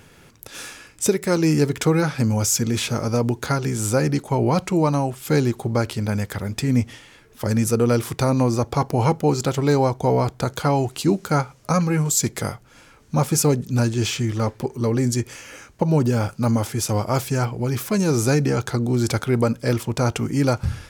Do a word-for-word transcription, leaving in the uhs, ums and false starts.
Serikali ya Victoria imewasilisha adhabu kali zaidi kwa watu wanaofeli kubaki ndani ya karantini. Faini za dola elfu tano za papo hapo zitatolewa kwa watakao kiuka amri husika. Maafisa na jeshi la, la ulinzi pamoja na maafisa wa afya walifanya zaidi ya kaguzi takriban elfu tatu, ila